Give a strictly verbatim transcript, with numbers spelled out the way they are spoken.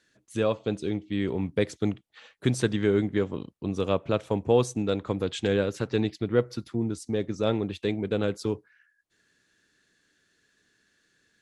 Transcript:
sehr oft, wenn es irgendwie um Backspin-Künstler, die wir irgendwie auf unserer Plattform posten, dann kommt halt schnell, ja, es hat ja nichts mit Rap zu tun, das ist mehr Gesang. Und ich denke mir dann halt so,